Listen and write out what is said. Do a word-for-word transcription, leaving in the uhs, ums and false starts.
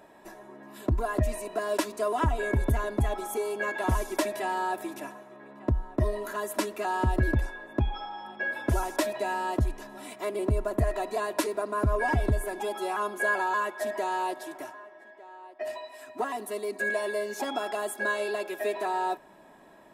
But Trizzy by Twitter, why every time Tabby saying I got you fita fita. Unkhas nika nika. What chita chita. And then never tag a yard table mara wireless and twenty hamzala chita chita. Why I'm telling to la len shabaga smile like a feta.